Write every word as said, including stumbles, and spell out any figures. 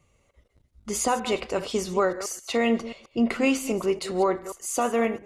The subject of his works turned increasingly towards Southern